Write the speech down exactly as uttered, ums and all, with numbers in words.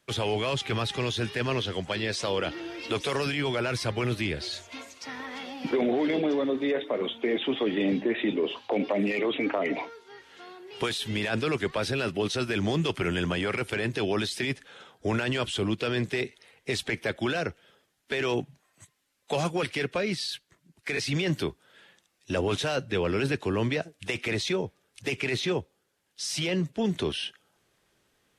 Los abogados que más conoce el tema nos acompaña a esta hora. Doctor Rodrigo Galarza, buenos días. Don Julio, muy buenos días para usted, sus oyentes y los compañeros en cabina. Pues mirando lo que pasa en las bolsas del mundo, pero en el mayor referente, Wall Street, un año absolutamente espectacular. Pero coja cualquier país, crecimiento. La Bolsa de Valores de Colombia decreció, decreció cien puntos.